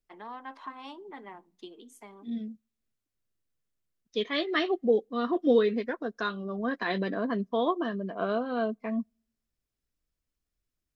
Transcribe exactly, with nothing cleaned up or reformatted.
nó nó thoáng nên là chị nghĩ sao? Ừ. Chị thấy máy hút bụi ờ, hút mùi thì rất là cần luôn á, tại mình ở thành phố mà mình ở căn